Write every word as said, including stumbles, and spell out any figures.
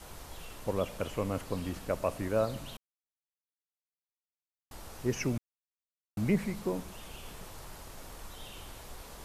por las personas con discapacidad. Es un magnífico